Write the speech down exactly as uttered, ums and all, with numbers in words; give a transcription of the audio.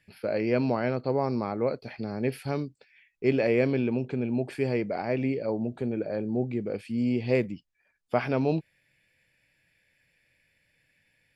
في أيام معيّنة طبعًا مع الوقت إحنا هنفهم إيه الأيام اللي ممكن الموج فيها يبقى عالي أو ممكن ال الموج يبقى فيه هادي، فإحنا مم